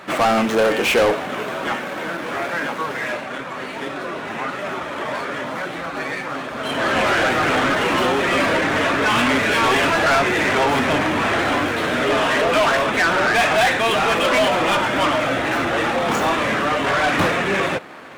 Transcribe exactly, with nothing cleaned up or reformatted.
firearms there at the show.